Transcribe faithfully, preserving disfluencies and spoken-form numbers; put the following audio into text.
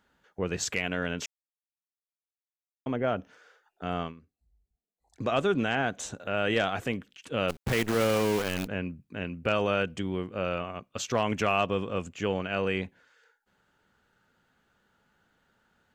or they scan her and it's, oh my God. Um, but other than that, uh, yeah, I think uh, Pedro and, and, and Bella do a, a strong job of, of Joel and Ellie.